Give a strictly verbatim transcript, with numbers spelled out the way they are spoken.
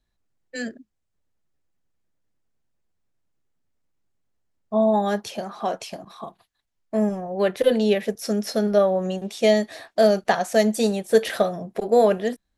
嗯。哦，挺好挺好。嗯，我这里也是村村的，我明天，呃，打算进一次城，不过我这